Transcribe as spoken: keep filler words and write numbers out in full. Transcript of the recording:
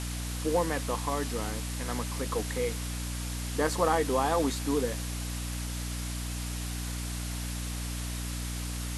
format the hard drive, and I'm gonna click OK. That's what I do. I always do that.